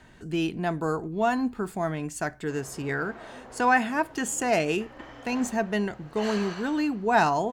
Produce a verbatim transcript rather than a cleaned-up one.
the number one performing sector this year. So I have to say, things have been going really well.